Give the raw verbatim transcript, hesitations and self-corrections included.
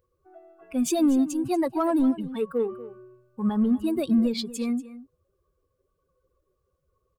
感谢您今天的光临与惠顾，我们明天的营业时间